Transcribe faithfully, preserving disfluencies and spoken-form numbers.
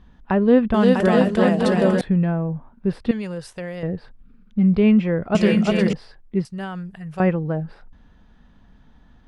I lived on lived dread, dread, dread, dread. Those who know the stimulus there is. In danger, other, others is numb and vital-less.